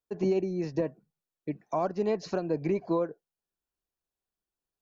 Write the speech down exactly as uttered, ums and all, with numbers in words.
Another theory is that it originates from the Greek word